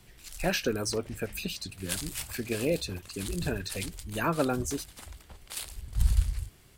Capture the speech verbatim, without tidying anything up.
Hersteller sollten verpflichtet werden, für Geräte, die am Internet hängen, jahrelang sicher